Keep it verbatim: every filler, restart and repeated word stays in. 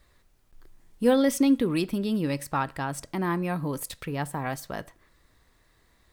You're listening to Rethinking U X Podcast, and I'm your host, Priya Saraswat.